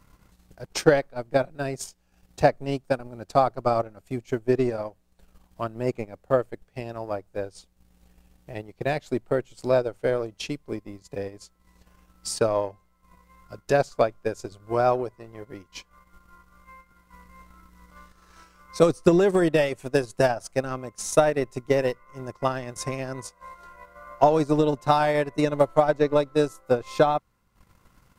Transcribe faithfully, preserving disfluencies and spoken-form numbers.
a trick. I've got a nice technique that I'm going to talk about in a future video on making a perfect panel like this. And you can actually purchase leather fairly cheaply these days. So a desk like this is well within your reach. So it's delivery day for this desk, and I'm excited to get it in the client's hands. Always a little tired at the end of a project like this. The shop